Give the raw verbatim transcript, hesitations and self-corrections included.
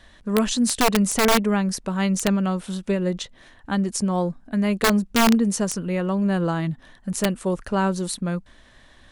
The Russians stood in serried ranks behind Semenov's village and its knoll, and their guns boomed incessantly along their line and sent forth clouds of smoke.